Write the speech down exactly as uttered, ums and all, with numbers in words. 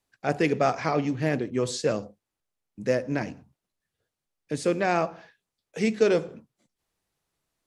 I think about how you handled yourself that night. And so now he could have